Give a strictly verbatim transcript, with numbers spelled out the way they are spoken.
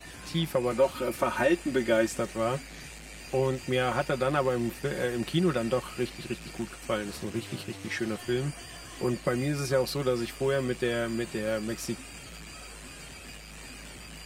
tief, aber doch äh, verhalten begeistert war. Und mir hat er dann aber im, äh, im Kino dann doch richtig, richtig gut gefallen. Das ist ein richtig, richtig schöner Film. Und bei mir ist es ja auch so, dass ich vorher mit der, mit der Mexik